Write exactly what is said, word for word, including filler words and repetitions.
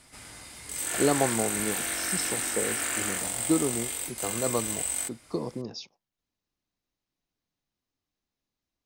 L'amendement numéro six cent seize de Madame Delaunay est un amendement de coordination.